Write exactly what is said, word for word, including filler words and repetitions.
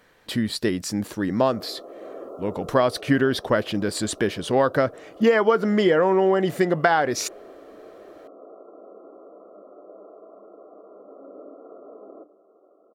two states in three months. Local prosecutors questioned a suspicious orca. Yeah, it wasn't me. I don't know anything about it.